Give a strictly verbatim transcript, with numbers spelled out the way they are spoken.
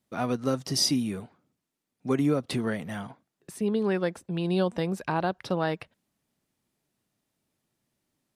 I would love to see you. What are you up to right now? Seemingly like menial things add up to like